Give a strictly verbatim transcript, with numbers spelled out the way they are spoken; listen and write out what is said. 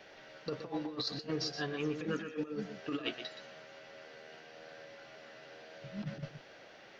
The fog was dense and impenetrable to light.